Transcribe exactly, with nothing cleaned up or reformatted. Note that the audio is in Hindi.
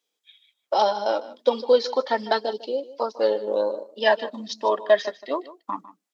अ, तुमको इसको ठंडा करके और फिर या तो तुम स्टोर कर सकते हो। हाँ, हाँ।